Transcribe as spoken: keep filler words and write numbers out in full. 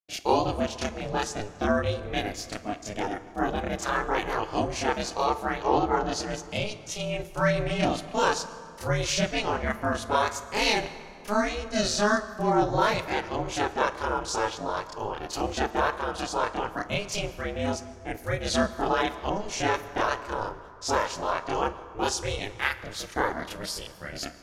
all of which took me less than thirty minutes to put together. For a limited time right now, Home Chef is offering all of our listeners eighteen free meals, plus free shipping on your first box, and free dessert for life at homechef.com slash locked on. It's homechef.com slash locked on for eighteen free meals and free dessert for life. homechef.com slash locked on. Must be an active subscriber to receive free dessert.